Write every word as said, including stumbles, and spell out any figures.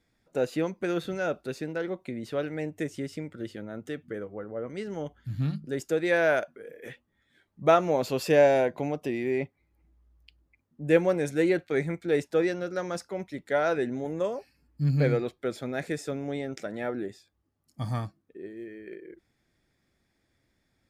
Adaptación, pero es una adaptación de algo que visualmente sí es impresionante, pero vuelvo a lo mismo. Uh-huh. La historia, eh, vamos, o sea, ¿cómo te diré? Demon Slayer, por ejemplo, la historia no es la más complicada del mundo, uh-huh. pero los personajes son muy entrañables. Ajá. Uh-huh. Eh,